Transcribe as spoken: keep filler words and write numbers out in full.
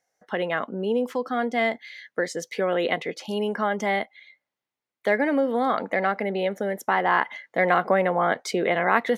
putting out meaningful content versus purely entertaining content, they're going to move along. They're not going to be influenced by that. They're not going to want to interact with